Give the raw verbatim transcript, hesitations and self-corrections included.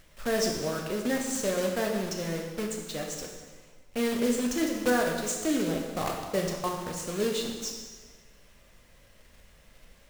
Present work is necessarily fragmentary and suggestive, and is intended rather to stimulate thought than to offer solutions.